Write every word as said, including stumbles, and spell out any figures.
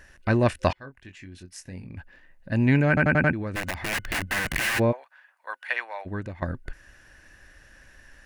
I left the harp to choose its theme, and knew not whether the harp had both Paywall or Paywall were the harp.